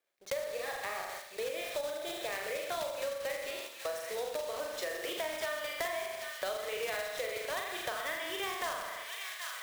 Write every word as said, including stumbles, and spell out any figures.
जब यह ऐप मेरे फोन के कैमरे का उपयोग करके वस्तुओं को बहुत जल्दी पहचान लेता है, तब मेरे आश्चर्य का ठिकाना नहीं रहता।